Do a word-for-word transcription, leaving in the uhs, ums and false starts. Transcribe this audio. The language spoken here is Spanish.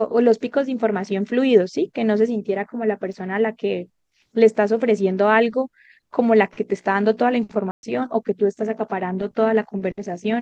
o los picos de información fluidos, ¿sí? Que no se sintiera como la persona a la que le estás ofreciendo algo, como la que te está dando toda la información o que tú estás acaparando toda la conversación.